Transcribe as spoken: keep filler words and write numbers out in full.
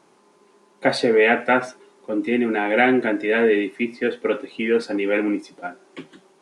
Calle Beatas contiene una gran cantidad de edificios protegidos a nivel municipal.